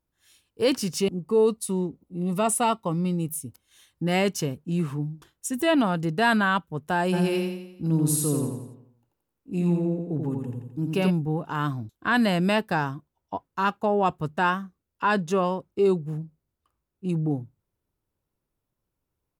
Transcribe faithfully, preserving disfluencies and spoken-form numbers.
Echiche nke otu Universal Community na-eche ihu site n'ọdịda na-apụta ihe n'usoro iwu obodo nke mbụ ahụ. A na-eme ka akọwapụta ajọ egwu Igbo